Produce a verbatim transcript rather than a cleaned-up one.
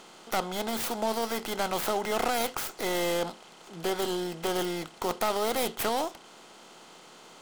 también en su modo de Tiranosaurio Rex, eh, desde, el, desde el costado derecho,